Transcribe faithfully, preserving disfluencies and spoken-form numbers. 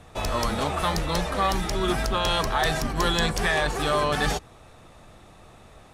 Oh, and don't come, don't come through the club, ice grilling cast, yo. That's